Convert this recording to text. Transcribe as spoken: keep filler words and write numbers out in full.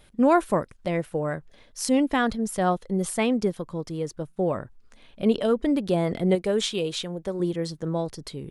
Norfolk, therefore, soon found himself in the same difficulty as before, and he opened again a negotiation with the leaders of the multitude.